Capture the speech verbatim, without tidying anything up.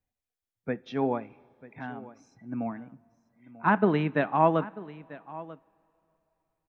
but joy but comes joy in the morning. In the morning. I believe that all of I believe that all of